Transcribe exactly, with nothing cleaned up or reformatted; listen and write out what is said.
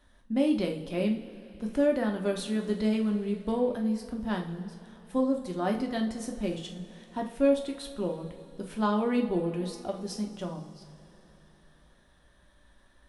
May Day came, the third anniversary of the day when Ribot and his companions, full of delighted anticipation, had first explored the flowery borders of the Saint John's.